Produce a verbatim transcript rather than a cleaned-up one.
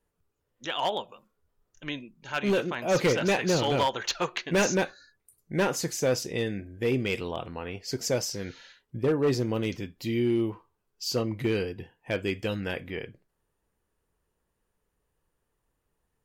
Yeah, all of them. I mean, how do you no, define okay, success? Not, they no, sold no. all their tokens. Not, not, not success in they made a lot of money. Success in they're raising money to do some good. Have they done that good?